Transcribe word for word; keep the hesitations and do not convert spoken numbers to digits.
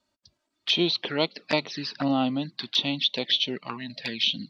Choose correct axis alignment to change texture orientation.